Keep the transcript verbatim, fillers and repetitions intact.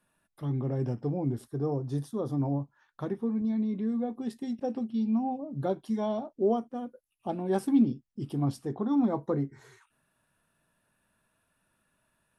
間ぐらいだと思うんですけど、実はそのカリフォルニアに留学していた時の学期が終わった、あの休みに行きまして、これもやっぱり